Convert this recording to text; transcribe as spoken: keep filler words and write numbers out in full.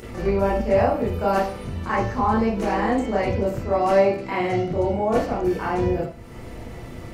Everyone here, we've got iconic brands like Lefroy and Bowmore from the island of